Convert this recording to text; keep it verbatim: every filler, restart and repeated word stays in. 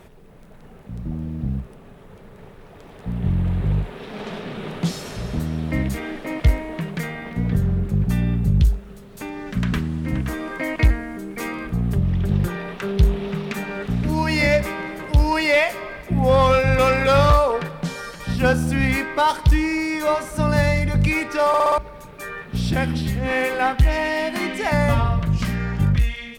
Je suis parti au soleil de Quito chercher la vérité.